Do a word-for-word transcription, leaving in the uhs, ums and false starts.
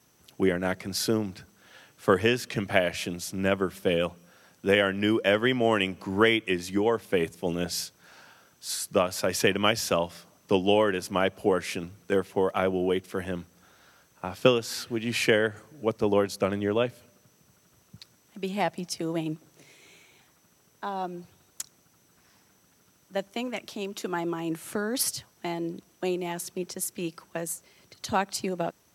We are not consumed, for his compassions never fail. They are new every morning. Great is your faithfulness. Thus I say to myself, the Lord is my portion, therefore I will wait for him. Uh, Phyllis, would you share what the Lord's done in your life? I'd be happy to, Wayne. Um, the thing that came to my mind first when Wayne asked me to speak was to talk to you about